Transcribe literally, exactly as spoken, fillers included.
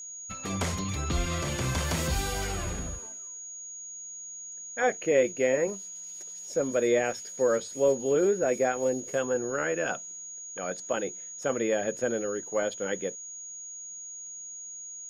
Okay, gang. Somebody asked for a slow blues. I got one coming right up. No, it's funny. Somebody uh, had sent in a request, and I get